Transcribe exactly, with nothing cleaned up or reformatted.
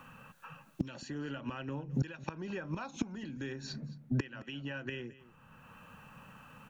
Nació de la mano de la familia más humildes de la villa de